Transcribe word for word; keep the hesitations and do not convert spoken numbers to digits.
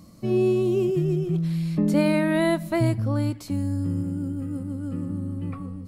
me terrifically too.